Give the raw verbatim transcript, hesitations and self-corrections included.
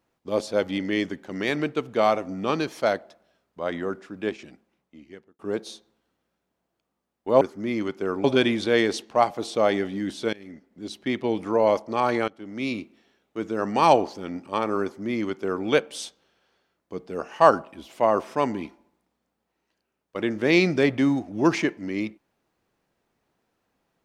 Thus have ye made the commandment of God of none effect by your tradition, ye hypocrites. Well with me with their did Esaias prophesy of you, saying, This people draweth nigh unto me with their mouth, and honoreth me with their lips, but their heart is far from me. But in vain they do worship me,